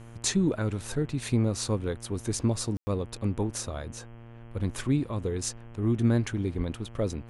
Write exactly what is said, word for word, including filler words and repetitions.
two out of thirty female subjects was this muscle developed on both sides, but in three others the rudimentary ligament was present.